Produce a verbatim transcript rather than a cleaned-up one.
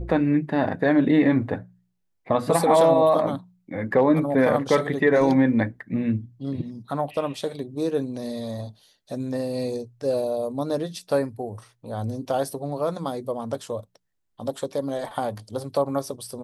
ان انت هتعمل ايه امتى. فانا بص يا الصراحه باشا، انا اه مقتنع انا كونت مقتنع افكار بشكل كتير قوي كبير. منك. امم مم. انا مقتنع بشكل كبير ان ان ماني ريتش تايم بور. يعني انت عايز تكون غني، ما يبقى ما عندكش وقت، ما عندكش وقت تعمل اي حاجه، لازم تطور من نفسك باستمرار.